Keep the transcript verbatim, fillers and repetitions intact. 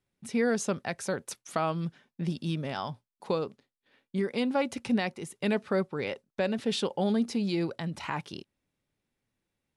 Here are some excerpts from the email. Quote, "Your invite to connect is inappropriate, beneficial only to you, and tacky.